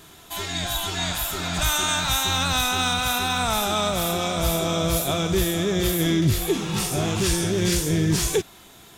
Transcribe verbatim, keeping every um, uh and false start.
عليك عليك